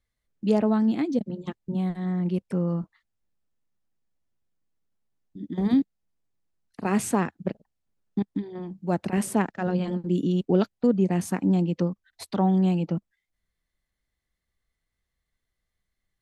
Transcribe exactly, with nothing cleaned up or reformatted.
Biar wangi aja minyaknya gitu. Mm-mm. Rasa, ber- mm-mm. Buat rasa. Kalau yang diulek tuh dirasanya gitu, strongnya gitu.